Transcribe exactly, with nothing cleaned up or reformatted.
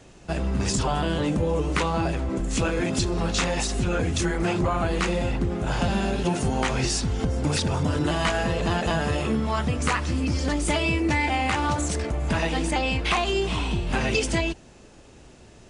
This tiny wall of light floating to my chest, floating to remain right here. I heard your voice whisper my name. What exactly did I say, may I ask? Hey. Did I say, hey, hey, you say